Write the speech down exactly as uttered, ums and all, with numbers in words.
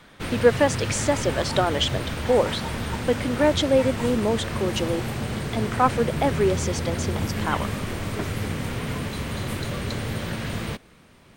He professed excessive astonishment, of course, but congratulated me most cordially, and proffered every assistance in his power.